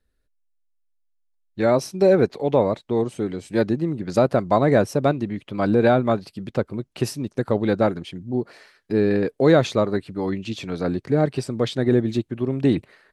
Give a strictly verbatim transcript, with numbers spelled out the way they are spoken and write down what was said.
Ya aslında evet o da var. Doğru söylüyorsun. Ya dediğim gibi zaten bana gelse ben de büyük ihtimalle Real Madrid gibi bir takımı kesinlikle kabul ederdim. Şimdi bu e, o yaşlardaki bir oyuncu için özellikle herkesin başına gelebilecek bir durum değil.